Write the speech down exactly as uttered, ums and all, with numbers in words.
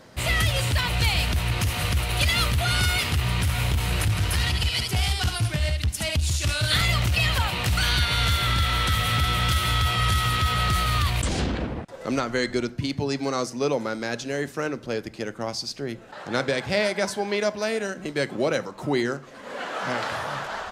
Tell you something. You know what? I don't give a damn about my reputation. I don't give a fuck. I'm not very good with people. Even when I was little, my imaginary friend would play with the kid across the street. And I'd be like, hey, I guess we'll meet up later. And he'd be like, whatever, queer.